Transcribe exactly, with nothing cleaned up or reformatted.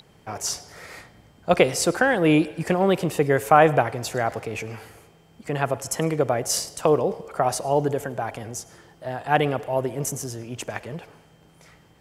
Okay, so currently you can only configure five backends for your application. You can have up to ten gigabytes total across all the different backends, uh, adding up all the instances of each backend.